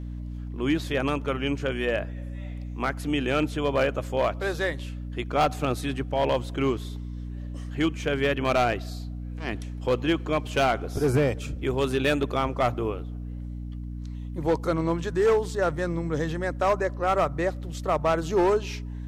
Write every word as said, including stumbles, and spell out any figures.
Luiz Fernando Carolino Xavier. Maximiliano Silva Baeta Fortes. Presente. Ricardo Francisco de Paulo Alves Cruz. Rildo Xavier de Moraes. Presente. Rodrigo Campos Chagas. Presente. E Rosilene do Carmo Cardoso. Invocando o nome de Deus e havendo número regimental, declaro aberto os trabalhos de hoje